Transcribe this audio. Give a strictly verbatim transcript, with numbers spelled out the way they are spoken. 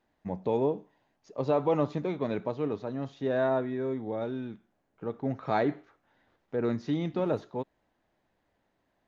como todo. O sea, bueno, siento que con el paso de los años sí ha habido igual, creo que un hype, pero en sí, en todas las cosas.